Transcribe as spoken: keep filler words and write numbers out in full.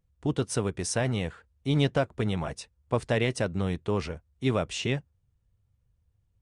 путаться в описаниях и не так понимать, повторять одно и то же, и вообще,